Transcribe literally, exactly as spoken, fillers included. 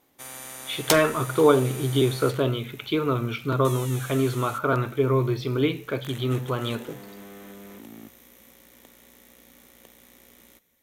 Считаем актуальной идею создания эффективного международного механизма охраны природы Земли как единой планеты.